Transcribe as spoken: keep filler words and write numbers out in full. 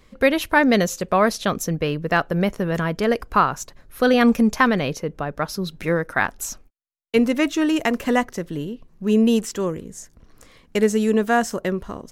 British Prime Minister Boris Johnson be without the myth of an idyllic past, fully uncontaminated by Brussels bureaucrats? Individually and collectively, we need stories. It is a universal impulse.